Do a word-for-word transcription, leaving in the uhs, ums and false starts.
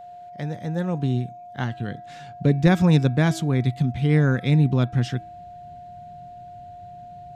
and, th- and then it'll be accurate. But definitely the best way to compare any blood pressure